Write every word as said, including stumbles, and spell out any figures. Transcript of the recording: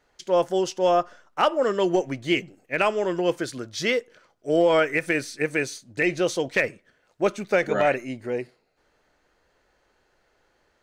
star, four star. I want to know what we're getting, and I want to know if it's legit or if it's if it's they just okay. What you think right. about it, E. Gray?